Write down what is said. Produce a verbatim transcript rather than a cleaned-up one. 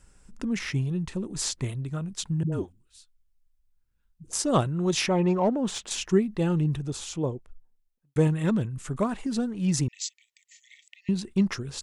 the machine until it was standing on its nose. The sun was shining almost straight down into the slope. Van Emmon forgot his uneasiness about the craft in his interest